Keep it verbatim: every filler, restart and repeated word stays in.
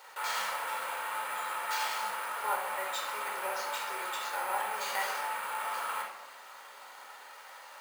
четыре двадцать четыре часа в армии.